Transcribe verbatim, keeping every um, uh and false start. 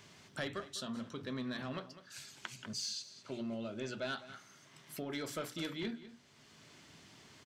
paper, so I'm going to put them in the helmet and pull them all out. There's about forty or fifty of you.